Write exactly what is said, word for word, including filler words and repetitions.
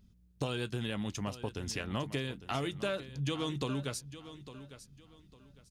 todavía tendría mucho más potencial, ¿no? Que ahorita yo veo un Toluca